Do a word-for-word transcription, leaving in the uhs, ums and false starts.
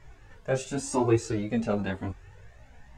That's just solely so you can tell the difference.